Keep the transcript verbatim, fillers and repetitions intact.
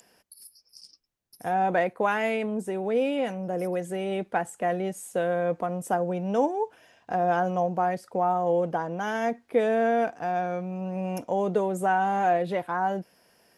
Uh, ben, quai mzewe an dale weze Pascalis uh, Ponsawino, uh, al nombais qua o Danak, um, o doza uh, Gérald.